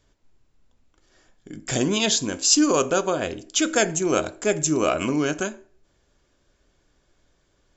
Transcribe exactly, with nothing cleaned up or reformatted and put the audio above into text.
Конечно, все, давай, че как дела, как дела, ну это